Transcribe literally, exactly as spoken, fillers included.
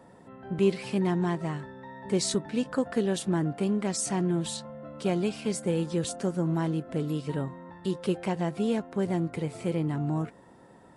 Virgen amada, te suplico que los mantengas sanos, que alejes de ellos todo mal y peligro, y que cada día puedan crecer en amor.